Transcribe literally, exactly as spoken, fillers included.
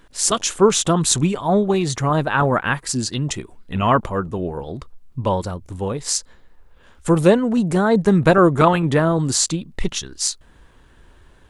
Such first stumps we always drive our axes into, in our part of the world, bawled out the voice, for then we guide them better going down the steep pitches.